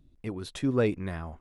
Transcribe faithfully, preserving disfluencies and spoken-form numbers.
It was too late now.